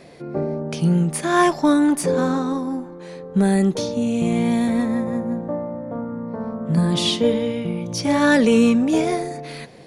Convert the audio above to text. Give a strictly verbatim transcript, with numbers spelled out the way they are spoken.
停在荒草满天，那是家里面